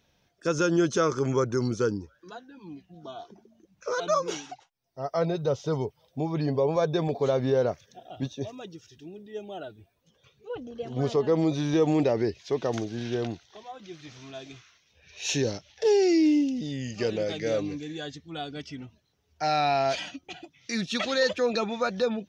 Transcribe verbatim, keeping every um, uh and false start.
Kazanyo chako mbade muzanye. Mbade mkuba. Ane da sebo. Mubulimba mbade mukola byera. Bichi. Mama gifuti tumudire mwarabi. Mudire mwarabi. Musoke muzire mundabe. Soka muzire mu. Kama gifuti tumulage. Shia. Eh gana gana. Ngeri achikula aga kino. Ah, uchikule chonga mubade mu